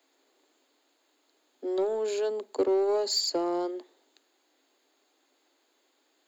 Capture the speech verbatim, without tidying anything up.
нужен круассан